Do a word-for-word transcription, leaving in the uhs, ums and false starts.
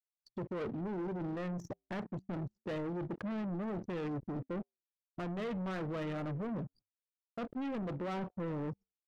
to Fort Meade and thence, after some stay with the kind military people, I made my way on a horse up here in the Black Hills